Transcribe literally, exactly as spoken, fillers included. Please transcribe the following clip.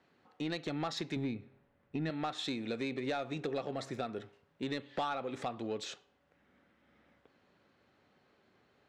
είναι και must τι βι. Είναι must see. Δηλαδή, παιδιά, δείτε το Oklahoma City Thunder. Είναι πάρα πολύ fun to watch.